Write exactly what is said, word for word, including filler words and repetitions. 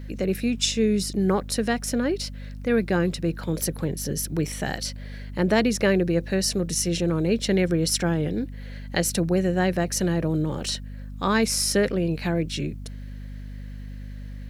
that if you choose not to vaccinate, there are going to be consequences with that. And that is going to be a personal decision on each and every Australian as to whether they vaccinate or not. I certainly encourage you